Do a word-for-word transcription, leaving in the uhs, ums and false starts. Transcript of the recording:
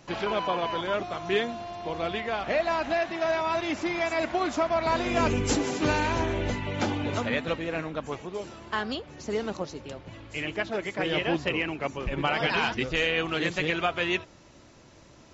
Para pelear también por la Liga. El Atlético de Madrid sigue en el pulso por la Liga. ¿Te gustaría que te lo pidieran en un campo de fútbol? A mí sería el mejor sitio. En el caso de que cayera, sería en un campo de fútbol. En Maracaná. Dice un oyente sí, sí. que él va a pedir